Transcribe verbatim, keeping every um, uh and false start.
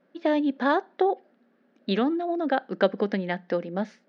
みたいにパーッといろんなものが浮かぶことになっております。